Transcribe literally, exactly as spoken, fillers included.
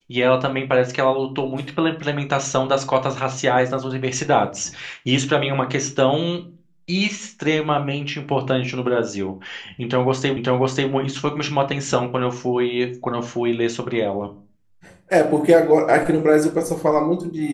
E ela também parece que ela lutou muito pela implementação das cotas raciais nas universidades. E isso, para mim, é uma questão extremamente importante no Brasil. Então eu gostei, então eu gostei muito. Isso foi o que me chamou a atenção quando eu fui, quando eu fui ler sobre ela. É, porque agora aqui no Brasil o pessoal fala muito de